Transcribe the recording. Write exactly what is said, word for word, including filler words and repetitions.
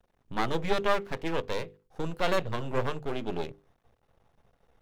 মানৱীয়তাৰ খাতিৰতে সোনকালে ধন গ্ৰহণ কৰিবলৈ